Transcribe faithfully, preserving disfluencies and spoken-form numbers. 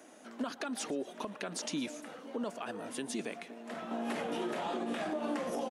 Nach ganz hoch kommt ganz tief und auf einmal sind sie weg.